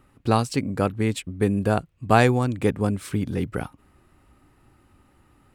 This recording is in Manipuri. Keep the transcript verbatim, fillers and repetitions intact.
Plastic garbage ꯕꯤꯟꯗ buy one get one free ꯂꯩꯕ꯭ꯔꯥ?